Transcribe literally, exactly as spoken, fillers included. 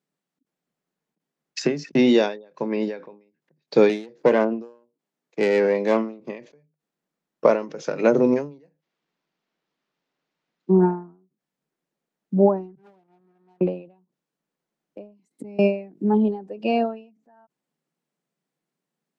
Sí, sí, ya, ya comí, ya comí. Estoy esperando que venga mi jefe para empezar la reunión y ya. Ah, bueno, bueno, me alegra. Este, imagínate que hoy estaba